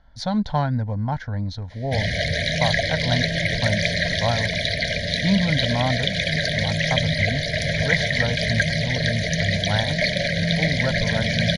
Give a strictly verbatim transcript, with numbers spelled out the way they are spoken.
For some time there were mutterings of war, but at length diplomacy prevailed. England demanded, among other things, the restoration of the buildings and the lands, and full reparation